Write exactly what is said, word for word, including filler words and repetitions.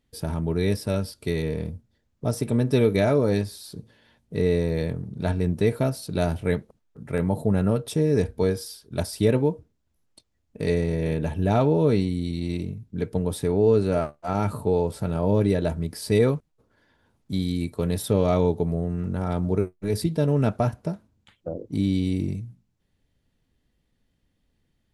esas hamburguesas que básicamente lo que hago es eh, las lentejas, las re- remojo una noche, después las ciervo, eh, las lavo y le pongo cebolla, ajo, zanahoria, las mixeo y con eso hago como una hamburguesita, ¿no? Una pasta. Claro. Y